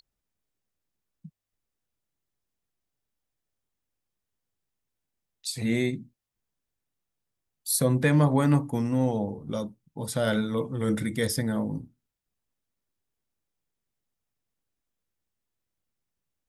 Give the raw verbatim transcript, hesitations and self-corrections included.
Sí, son temas buenos que uno, la- o sea, lo, lo enriquecen a uno.